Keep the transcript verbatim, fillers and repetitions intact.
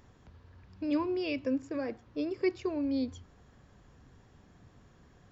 не умею танцевать я не хочу уметь